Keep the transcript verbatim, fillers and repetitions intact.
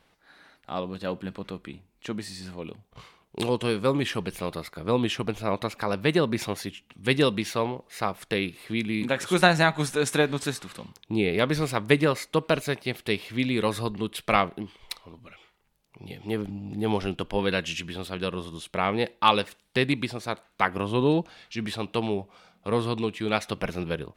alebo ťa úplne potopí. Čo by si si zvolil? No to je veľmi všeobecná otázka, veľmi všeobecná otázka, ale vedel by som si, vedel by som sa v tej chvíli... Tak skús nájsť nejakú strednú cestu v tom. Nie, ja by som sa vedel sto percent v tej chvíli rozhodnúť správne. Dobre, nie, ne, nemôžem to povedať, či by som sa vedel rozhodnúť správne, ale vtedy by som sa tak rozhodol, že by som tomu rozhodnutiu na sto percent veril.